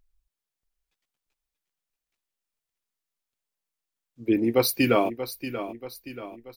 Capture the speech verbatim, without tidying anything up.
Veniva stilato, veniva stilato, veniva stilato.